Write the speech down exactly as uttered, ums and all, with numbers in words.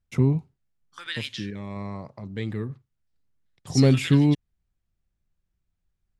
Show, je Rebel pense qu'il Ridge. est un, un banger. Truman C'est Rebel Show, Ridge.